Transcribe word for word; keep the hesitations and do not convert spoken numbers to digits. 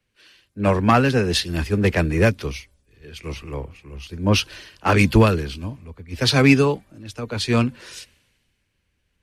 normales de designación de candidatos. Es los, los, los ritmos habituales, ¿no? Lo que quizás ha habido en esta ocasión